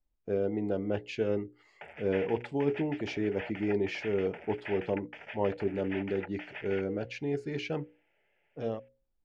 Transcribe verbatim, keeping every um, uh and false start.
minden meccsen ott voltunk, és évekig én is ott voltam, majd hogy nem mindegyik meccsnézésem.